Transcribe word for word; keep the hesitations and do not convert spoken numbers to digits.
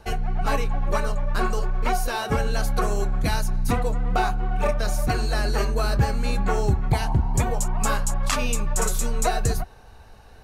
Marihuano, ando pisado en las trocas. Cinco barritas en la lengua de mi boca. Vivo machín por si un día después